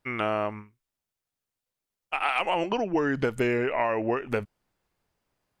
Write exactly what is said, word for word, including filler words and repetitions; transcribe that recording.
um, I, I'm a little worried that they are wor- that